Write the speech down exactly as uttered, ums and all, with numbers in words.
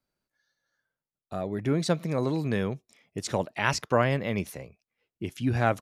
Uh, we're doing something a little new. It's called Ask Brian Anything. If you have